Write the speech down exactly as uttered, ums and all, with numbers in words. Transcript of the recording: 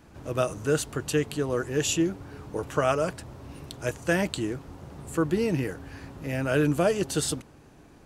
about this particular issue or product, I thank you for being here. And I'd invite you to subscribe.